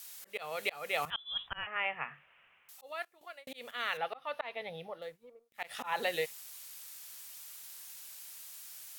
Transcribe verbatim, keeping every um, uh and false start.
เดี๋ยวเดี๋ยวเดี๋ยวให้ค่ะเพราะว่าทุกคนในทีมอ่านแล้วก็เข้าใจกันอย่างนี้หมดเลยพี่ไม่มีใครค้านอะไรเลย